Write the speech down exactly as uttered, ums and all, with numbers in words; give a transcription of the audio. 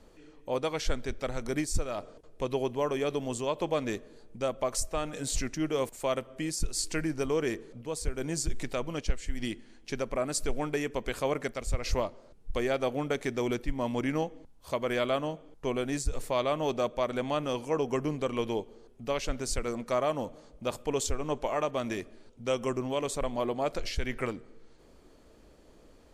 او دغه شانتي ترهګری صدا په دغه دواړو یادو موضوعاتو باندې د پاکستان انسټیټیوټ فار پیس سټډي د لوري دوه سیډنیز کتابونه چاپ شوي دي چې د پرانستې غونډې یې په پیښور کې ترسره شوه په یاده غونډه کې دولتي مامورینو خبريالانو ټولنیز فعالانو د پارلمان غړو ګډون درلودو د شانتي سړنکارانو د خپل سړنو په اړه باندې د ګډونوالو سره معلومات شریک کړل